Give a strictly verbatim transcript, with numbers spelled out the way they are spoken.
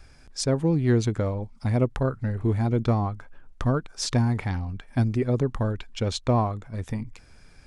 Several years ago, I had a partner who had a dog, part staghound and the other part just dog, I think.